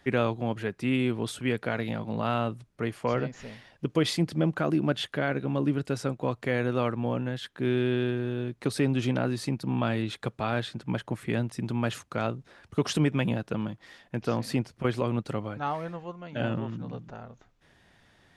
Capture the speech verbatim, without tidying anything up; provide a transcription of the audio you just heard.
ir a algum objetivo ou subir a carga em algum lado, por aí fora. Sim, sim. Depois sinto mesmo que há ali uma descarga, uma libertação qualquer de hormonas que, que eu saindo do ginásio sinto-me mais capaz, sinto-me mais confiante, sinto-me mais focado, porque eu costumo ir de manhã também, então Sim. sinto depois logo no trabalho. Não, eu não vou de manhã, vou ao final da Um, tarde.